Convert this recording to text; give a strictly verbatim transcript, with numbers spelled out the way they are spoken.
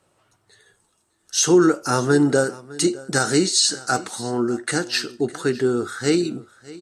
Saul Armendariz apprend le catch auprès de Ray